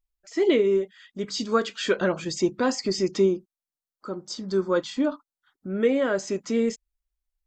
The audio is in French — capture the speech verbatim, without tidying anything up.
Tu sais, les, les petites voitures, je- alors je sais pas ce que c'était comme type de voiture, mais euh, c'était